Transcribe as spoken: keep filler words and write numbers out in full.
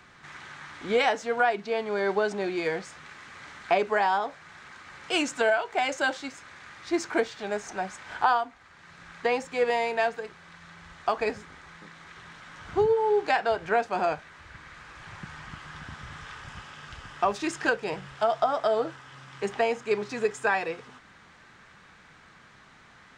Yes, you're right. January was New Year's. April, Easter. Okay, so she's she's Christian. That's nice. Um, Thanksgiving. That was the. Okay. Who got the dress for her? Oh, she's cooking. Oh, oh, oh. It's Thanksgiving. She's excited.